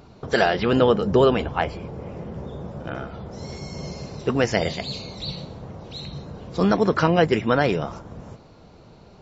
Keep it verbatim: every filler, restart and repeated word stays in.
そしたら自分のことどうでもいいの、配信。うん。特命さんいらっしゃい。そんなこと考えてる暇ないよ。